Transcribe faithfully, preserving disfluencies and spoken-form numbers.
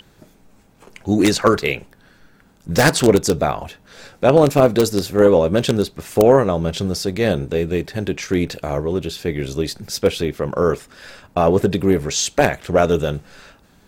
who is hurting. That's what it's about. Babylon five does this very well. I've mentioned this before, and I'll mention this again. They they tend to treat uh, religious figures, at least especially from Earth, uh, with a degree of respect rather than